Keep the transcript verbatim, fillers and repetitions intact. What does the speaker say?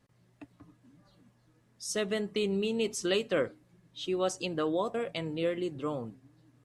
Seventeen minutes later, she was in the water and nearly drowned.